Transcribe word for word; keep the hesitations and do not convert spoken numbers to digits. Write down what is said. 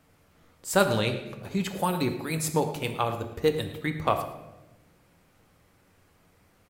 Suddenly, a huge quantity of green smoke came out of the pit and three puffed.